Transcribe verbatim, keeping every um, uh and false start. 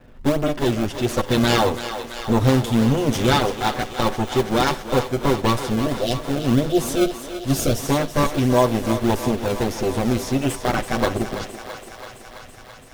Pública e Justiça Penal. No ranking mundial, a capital potiguar ocupa o décimo lugar com um índice de sessenta e nove vírgula cinquenta e seis homicídios para cada grupo.